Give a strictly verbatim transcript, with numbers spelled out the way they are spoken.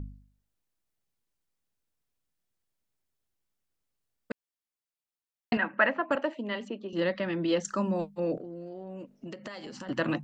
Bueno, para esa parte final sí quisiera que me envíes como un detalles alternativos